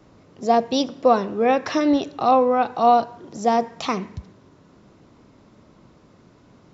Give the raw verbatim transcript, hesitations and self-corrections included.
The big bones were coming over all the time.